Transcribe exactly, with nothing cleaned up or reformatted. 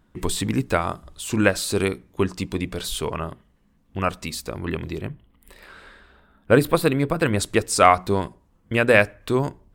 possibilità sull'essere quel tipo di persona, un artista, vogliamo dire. La risposta di mio padre mi ha spiazzato, mi ha detto